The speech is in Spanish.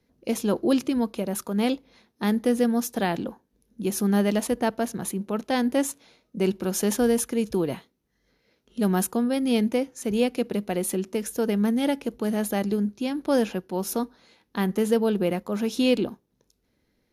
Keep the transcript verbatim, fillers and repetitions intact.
Es lo último que harás con él antes de mostrarlo, y es una de las etapas más importantes del proceso de escritura. Lo más conveniente sería que prepares el texto de manera que puedas darle un tiempo de reposo antes de volver a corregirlo.